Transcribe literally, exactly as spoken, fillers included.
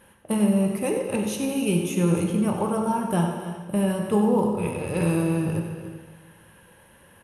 Eee, köy, eee, şeye geçiyor, yine oralarda, eee, Doğu, eee